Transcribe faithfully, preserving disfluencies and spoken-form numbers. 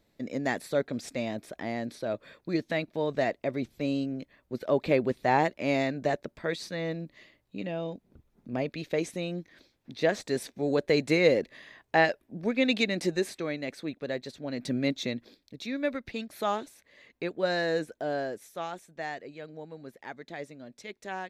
in, in that circumstance. And so we are thankful that everything was okay with that, and that the person, you know, might be facing justice for what they did. Uh, we're going to get into this story next week, but I just wanted to mention, do you remember pink sauce? It was a sauce that a young woman was advertising on TikTok.